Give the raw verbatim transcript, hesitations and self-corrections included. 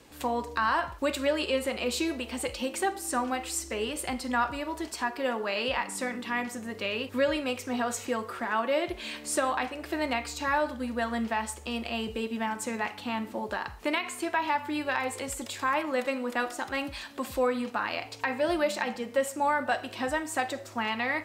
fold up, which really is an issue because it takes up so much space, and to not be able to tuck it away at certain times of the day really makes my house feel crowded. So I think for the next child, we will invest in a baby bouncer that can fold up. The next tip I have for you guys is to try living without something before you buy it. I really wish I did this more, but because I'm such a planner,